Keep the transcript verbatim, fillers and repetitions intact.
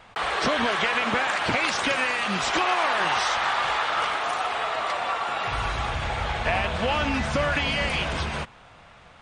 Kubler getting back. Heiskanen scores! At one thirty-eight.